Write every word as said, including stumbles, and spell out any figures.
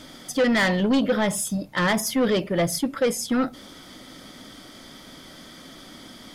Le national Louis Grassi a assuré que la suppression